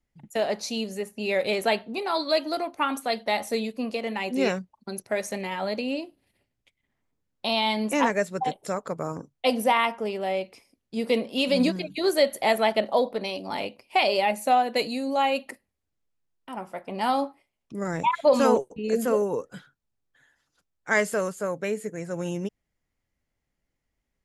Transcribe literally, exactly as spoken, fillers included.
to achieve this year is like, you know, like little prompts like that so you can get an idea yeah. of someone's personality. And yeah, I guess what to talk about. Exactly. Like you can even, mm-hmm. you can use it as like an opening, like, hey, I saw that you like, I don't freaking know. Right. So, movies. so, all right. So, so basically, so when you meet